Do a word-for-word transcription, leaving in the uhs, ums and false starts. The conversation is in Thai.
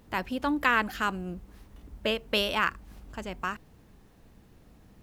แต่พี่ต้องการคำเป๊ะๆอ่ะเข้าใจปะ